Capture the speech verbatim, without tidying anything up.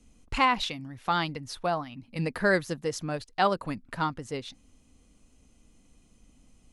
passion refined and swelling in the curves of this most eloquent composition.